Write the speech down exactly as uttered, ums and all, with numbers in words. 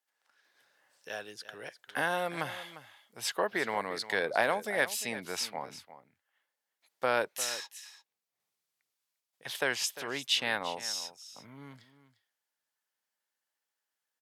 That is correct. Um, the Scorpion one was good. I don't think I've seen this one. But if there's three channels, um,